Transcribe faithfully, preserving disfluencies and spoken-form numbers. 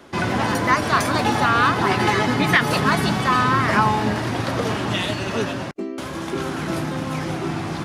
ได้จ่ายเท่าไหร่ดีจ้ามีสามสิบห้าสิบจ้าเอา